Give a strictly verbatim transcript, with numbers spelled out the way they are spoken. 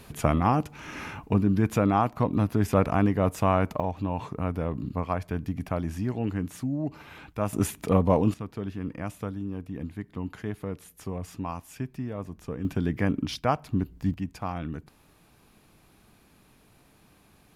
Dezernat. Und im Dezernat kommt natürlich seit einiger Zeit auch noch äh, der Bereich der Digitalisierung hinzu. Das ist äh, bei uns natürlich in erster Linie die Entwicklung Krefelds zur Smart City, also zur intelligenten Stadt mit digitalen Methoden.